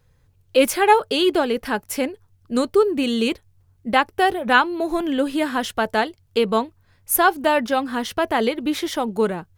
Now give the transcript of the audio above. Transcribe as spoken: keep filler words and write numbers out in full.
এছাড়াও এই দলে থাকছেন নতুন দিল্লির ডাক্তার রামমোহন লোহিয়া হাসপাতাল এবং সাফদারজং হাসপাতালের বিশেষজ্ঞরা।